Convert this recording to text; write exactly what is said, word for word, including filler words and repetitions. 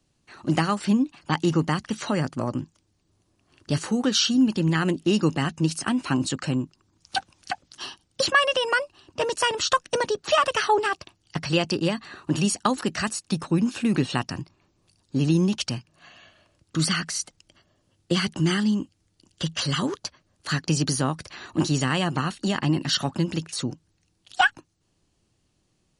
Und daraufhin war Egobert gefeuert worden. Der Vogel schien mit dem Namen Egobert nichts anfangen zu können. »Ich meine den Mann, der mit seinem Stock immer die Pferde gehauen hat«, erklärte er und ließ aufgekratzt die grünen Flügel flattern. Lilli nickte. »Du sagst, er hat Merlin geklaut?« fragte sie besorgt, und Jesaja warf ihr einen erschrockenen Blick zu. »Ja.«